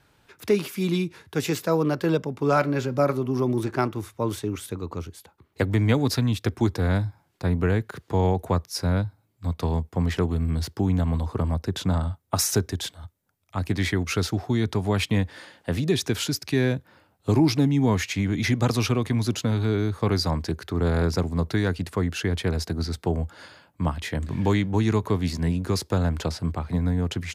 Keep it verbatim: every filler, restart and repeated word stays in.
W tej chwili to się stało na tyle popularne, że bardzo dużo muzykantów w Polsce już z tego korzysta. Jakbym miał ocenić tę płytę Tiebreak po okładce, no to pomyślałbym spójna, monochromatyczna, ascetyczna. A kiedy się przesłuchuje, to właśnie widać te wszystkie różne miłości i bardzo szerokie muzyczne horyzonty, które zarówno ty, jak i twoi przyjaciele z tego zespołu macie. Bo i, bo i rockowizny, i gospelem czasem pachnie, no i oczywiście